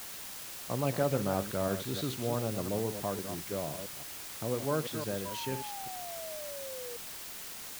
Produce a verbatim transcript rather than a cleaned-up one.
Unlike other mouth guards, this is worn on the lower part of your jaw. How it works is that it shifts